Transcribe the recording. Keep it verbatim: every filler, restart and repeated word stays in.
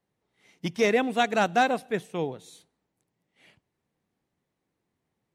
e queremos agradar as pessoas.